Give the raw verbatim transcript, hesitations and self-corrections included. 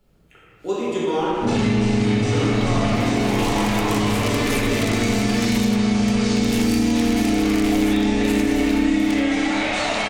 ਉਹਦੀ ਜ਼ੁਬਾਨ